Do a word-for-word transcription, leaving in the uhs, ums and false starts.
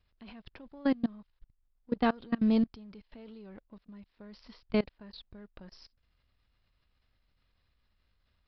I have trouble enough without lamenting the failure of my first steadfast purpose.